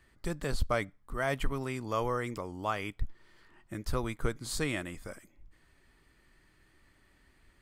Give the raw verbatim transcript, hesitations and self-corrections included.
Did this by gradually lowering the light until we couldn't see anything.